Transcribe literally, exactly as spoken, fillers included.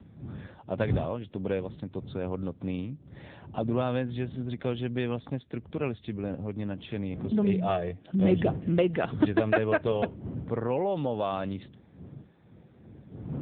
a tak dále, že to bude vlastně to, co je hodnotný. A druhá věc, že jsi říkal, že by vlastně strukturalisti byli hodně nadšený jako z no, A I. Mega, že, mega. Že tam jde o to prolomování